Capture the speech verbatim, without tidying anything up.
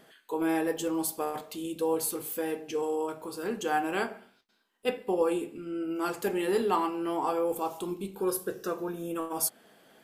come leggere uno spartito, il solfeggio e cose del genere. E poi mh, al termine dell'anno avevo fatto un piccolo spettacolino